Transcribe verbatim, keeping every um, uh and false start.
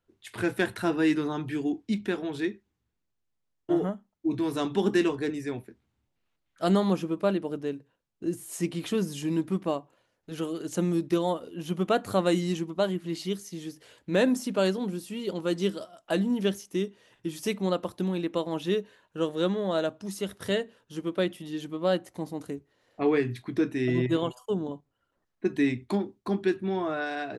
Tu préfères travailler dans un bureau hyper rangé Hein, ou, hein. ou dans un bordel organisé en fait? Ah non, moi je peux pas les bordels. Euh, C'est quelque chose, je ne peux pas. Genre, ça me dérange. Je peux pas travailler, je peux pas réfléchir si je. Même si par exemple je suis, on va dire, à l'université et je sais que mon appartement il est pas rangé, genre vraiment à la poussière près, je peux pas étudier, je peux pas être concentré. Ah ouais, du coup toi Ça me t'es dérange trop moi. toi, t'es com- complètement euh,